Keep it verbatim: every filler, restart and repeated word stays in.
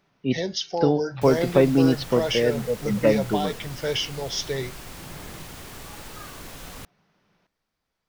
Henceforward, Brandenburg, Prussia would be a biconfessional state.